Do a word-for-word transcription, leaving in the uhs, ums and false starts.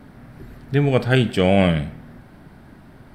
네모가 다 있죠.